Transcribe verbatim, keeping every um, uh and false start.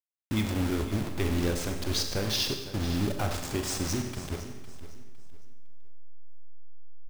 Yvon Leroux est né à Saint-Eustache où il a fait ses études.